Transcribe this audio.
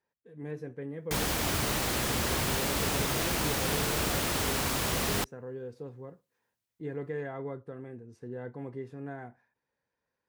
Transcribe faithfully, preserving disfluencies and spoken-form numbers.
me desempeñé por desarrollo de software y es lo que hago actualmente. Entonces ya como que hice una,